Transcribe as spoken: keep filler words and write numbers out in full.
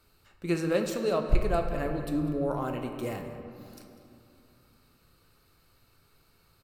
Because eventually I'll pick it up and I will do more on it again.